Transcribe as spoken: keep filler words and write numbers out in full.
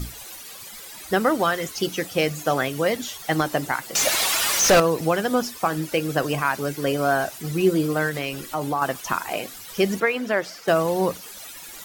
Number one is teach your kids the language and let them practice it. So one of the most fun things that we had was Layla really learning a lot of Thai. Kids' brains are so